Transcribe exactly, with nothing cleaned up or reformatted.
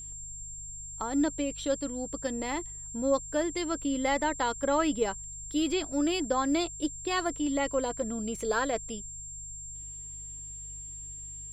अनअपेक्षत रूप कन्नै मुवक्कल ते वकीलै दा टाकरा होई गेआ की जे उ'नें दौनें इक्कै वकीलै कोला कनूनी सलाह् लैती।